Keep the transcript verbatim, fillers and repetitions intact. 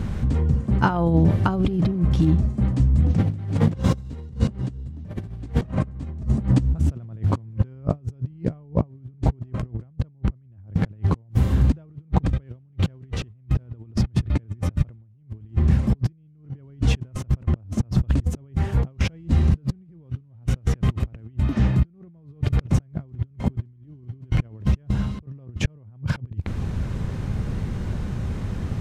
او اوریدونکي. السلام علیکم. د ازادي او اوریدونکو دی پروګرام ته مو په مینه هرکلی کوم. د اوریدونکو په پیغامونو کې اوري چې هند ته د ولسمشر کرزي سفر مهم بولي، خو ځینې نور بیا وایي چې دا سفر په حساس وخت کې سوی او ښایي د ځینو هېوادونو حساسیت وپاروي. د نورو موضوعاتو ترڅنګ اوریدونکو د ملي اردو د پیاوړتیا پر لارو چارو هم خبرې کوي.